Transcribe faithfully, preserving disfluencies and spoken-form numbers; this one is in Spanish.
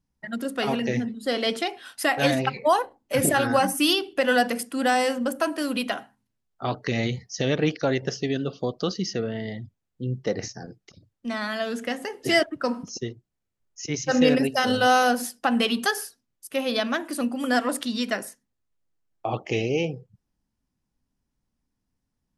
En otros Ah, países le ok. dicen dulce de leche. O sea, el Ay, sabor es algo ajá. así, pero la textura es bastante durita. Ok, se ve rico. Ahorita estoy viendo fotos y se ve interesante. Nada, ¿lo buscaste? Sí, es rico. Sí, sí, sí se ve También están rico. los panderitos, es que se llaman, que son como unas rosquillitas. Ok,